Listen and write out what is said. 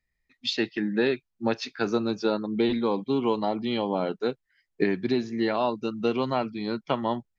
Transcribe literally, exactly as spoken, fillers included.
bir şekilde maçı kazanacağının belli olduğu Ronaldinho vardı. E, Brezilya'ya aldığında Ronaldinho tamam,